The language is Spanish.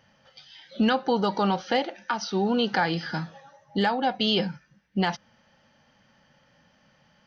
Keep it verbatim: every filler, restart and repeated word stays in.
No pudo conocer a su única hija, Laura Pía, nacida